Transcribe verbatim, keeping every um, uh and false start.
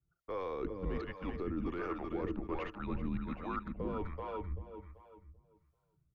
Uh, it makes me feel better that I haven't watched a bunch of really, really good work. Um, um,